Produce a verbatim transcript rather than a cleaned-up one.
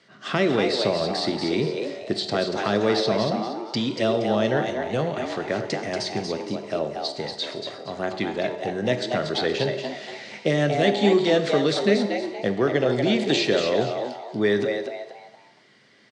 Highway Song C D that's titled Highway Song, D L Weiner, and no, I forgot to ask him what the L stands for. I'll have to do that in the next conversation. And thank you again for listening, and we're going to leave the show with